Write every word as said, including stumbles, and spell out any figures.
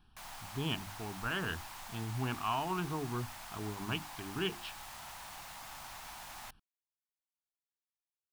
Then forbear, and when all is over, I will make thee rich.